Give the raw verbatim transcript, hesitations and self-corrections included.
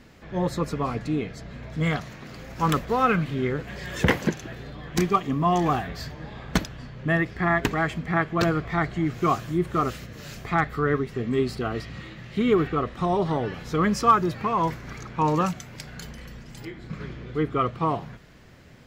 all sorts of ideas. Now, on the bottom here, you've got your moles. Medic pack, ration pack, whatever pack you've got. You've got a pack for everything these days. Here we've got a pole holder. So inside this pole holder, we've got a pole.